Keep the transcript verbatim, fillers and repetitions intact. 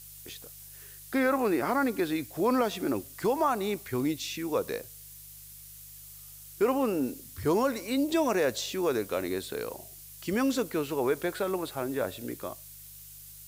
것이다. 그 여러분이 하나님께서 이 구원을 하시면 교만이 병이 치유가 돼. 여러분 병을 인정을 해야 치유가 될 거 아니겠어요? 김영석 교수가 왜 백 살 넘어 사는지 아십니까?